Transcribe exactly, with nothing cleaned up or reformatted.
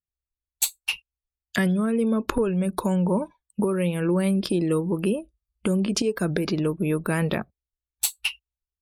Anywali mapol me Congo guringo lweny ki i lobogi dong gitye ka bedo i lobo Uganda.